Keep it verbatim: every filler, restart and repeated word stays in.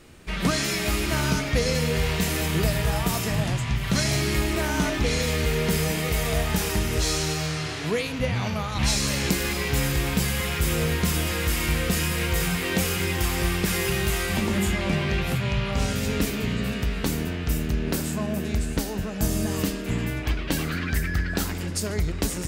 Rain down on me. If only for a day, if only for a night, I can tell you this is